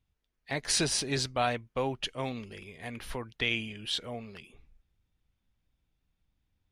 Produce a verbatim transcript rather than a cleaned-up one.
Access is by boat only and for day use only.